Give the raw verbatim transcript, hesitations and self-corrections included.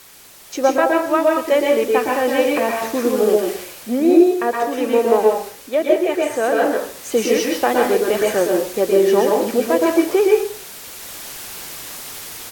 Tu ne vas pas pouvoir peut-être les partager à tout le monde, ni à tous les moments. Il y a des personnes, c'est juste pas les bonnes personnes. Il y a des gens qui ne vont pas t'écouter.